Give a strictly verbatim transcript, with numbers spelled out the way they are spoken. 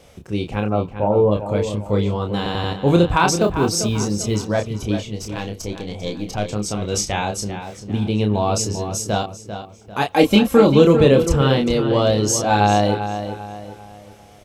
Kind of a follow-up question for you on that. Over the past couple of seasons, his reputation has kind of taken a hit. You touch on some of the stats and leading in losses and stuff. I, I think for a little bit of time it was... Uh,